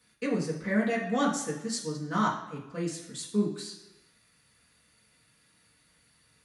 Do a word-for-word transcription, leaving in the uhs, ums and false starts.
It was apparent at once that this was not a place for spooks.